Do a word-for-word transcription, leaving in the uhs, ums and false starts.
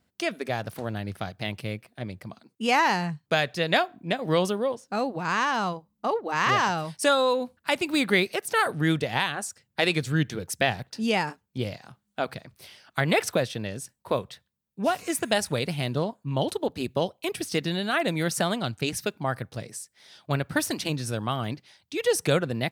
give the guy the four ninety-five pancake. I mean, come on. Yeah. But uh, no, no, rules are rules. Oh, wow. Oh, wow. Yeah. So I think we agree. It's not rude to ask. I think it's rude to expect. Yeah. Yeah. Okay. Our next question is, quote, what is the best way to handle multiple people interested in an item you're selling on Facebook Marketplace? When a person changes their mind, do you just go to the next